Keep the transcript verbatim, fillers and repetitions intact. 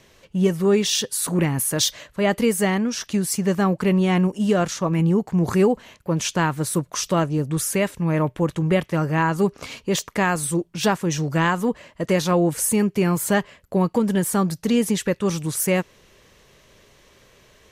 e a dois seguranças. Foi há três anos que o cidadão ucraniano Ihor Shomeniuk morreu quando estava sob custódia do C E F no aeroporto Humberto Delgado. Este caso já foi julgado, até já houve sentença com a condenação de três inspectores do C E F